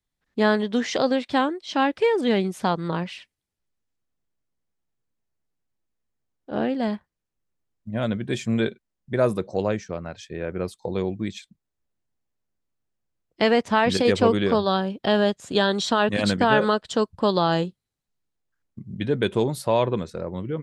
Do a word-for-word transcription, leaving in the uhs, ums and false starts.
Yani duş alırken şarkı yazıyor insanlar. Öyle. Yani bir de şimdi biraz da kolay şu an her şey ya. Biraz kolay olduğu için Evet, her millet şey çok yapabiliyor. kolay. Evet, yani şarkı Yani bir de çıkarmak çok kolay. bir de Beethoven sağırdı mesela, bunu biliyor